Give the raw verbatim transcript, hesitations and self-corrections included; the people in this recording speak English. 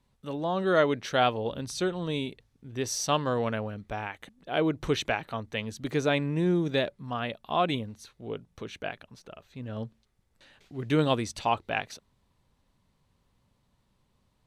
the longer I would travel, and certainly this summer when I went back, I would push back on things because I knew that my audience would push back on stuff, you know. We're doing all these talkbacks.